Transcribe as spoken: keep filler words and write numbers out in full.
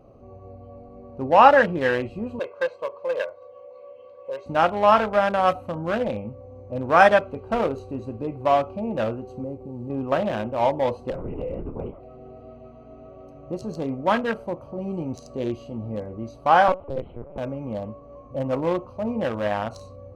The water here is usually crystal clear. There's not a lot of runoff from rain, and right up the coast is a big volcano that's making new land almost every day of the week. This is a wonderful cleaning station here. These filefish are coming in, and the little cleaner wrasse